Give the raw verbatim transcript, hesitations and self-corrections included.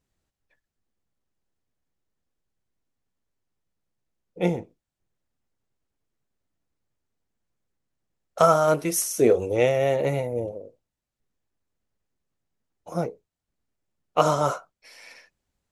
ええ。ああ、ですよね。ええ。はい。ああ。